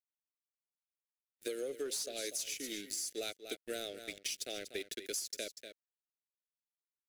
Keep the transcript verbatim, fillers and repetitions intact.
Their oversized shoes slapped the ground each time they took a step.